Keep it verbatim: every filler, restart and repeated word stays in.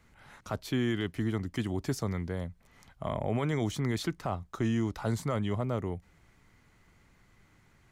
가치를 비교적 느끼지 못했었는데 어, 어머니가 우시는 게 싫다. 그 이유 단순한 이유 하나로